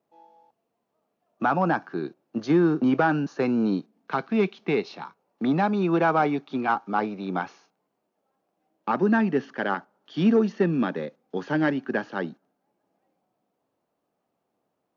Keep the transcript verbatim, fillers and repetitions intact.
まもなくじゅうにばん線に各駅停車南浦和行きが参ります。危ないですから黄色い線までお下がりください。